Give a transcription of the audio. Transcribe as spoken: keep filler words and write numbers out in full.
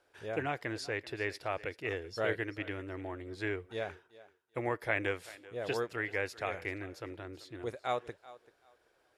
Yeah. They're not going to say today's topic is. Right. They're going to be doing their morning zoo. Yeah. And we're kind of yeah, just three guys talking, yeah. and sometimes, you know. Without the